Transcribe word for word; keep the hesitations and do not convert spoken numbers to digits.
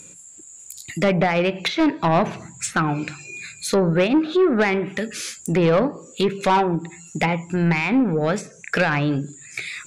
the direction of sound. So when he went there, he found that man was crying.